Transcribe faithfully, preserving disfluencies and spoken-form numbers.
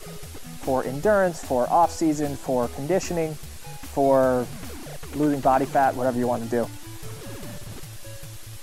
for endurance, for off-season, for conditioning, for losing body fat, whatever you want to do.